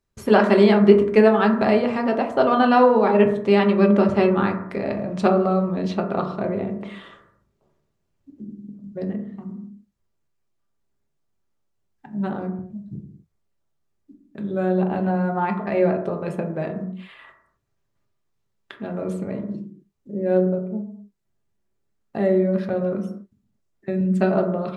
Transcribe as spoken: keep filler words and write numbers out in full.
بس لا، خليني ابديتد كده معاك بأي حاجة تحصل، وانا لو عرفت يعني برضه هساعد معاك آه، ان شاء الله مش هتأخر يعني. ربنا- انا لا لا، انا معاك في اي وقت والله صدقني. خلاص ماشي. يلا. ايوه خلاص. ان شاء الله.